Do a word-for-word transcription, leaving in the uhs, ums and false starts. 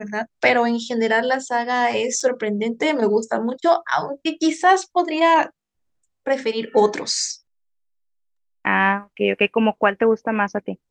¿verdad? Pero en general la saga es sorprendente, me gusta mucho, aunque quizás podría preferir otros. Ah, ok, ok. ¿Cómo cuál te gusta más a ti?